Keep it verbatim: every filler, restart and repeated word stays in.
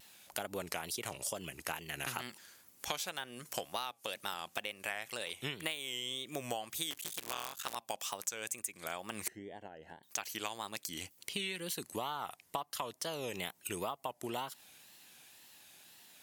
กระบวนการคิดของคนเหมือนกันนะครับเพราะฉะนั้นผมว่าเปิดมาประเด็นแรกเลยในมุมมองพี่พี่คิดว่าคำว่า pop culture จริงๆแล้วมันคืออะไรฮะจากที่เล่ามาเมื่อกี้ที่รู้สึกว่า pop culture เนี่ยหรือว่า popular